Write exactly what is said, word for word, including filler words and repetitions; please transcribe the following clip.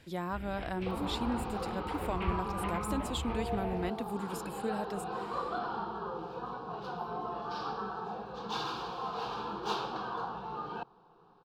Jahre ähm, verschiedenste Therapieformen gemacht hast. Gab es denn zwischendurch mal Momente, wo du das Gefühl hattest,